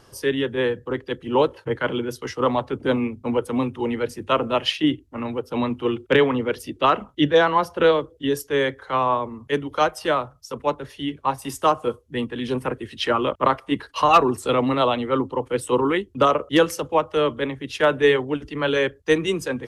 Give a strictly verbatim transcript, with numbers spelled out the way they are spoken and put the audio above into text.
serie de proiecte pilot pe care le desfășurăm atât în învățământul universitar, dar și în învățământul preuniversitar. Ideea noastră este ca educația să poată fi asistată de inteligență artificială, practic harul să rămână la nivelul profesorului, dar el să poată beneficia de ultimele tendințe în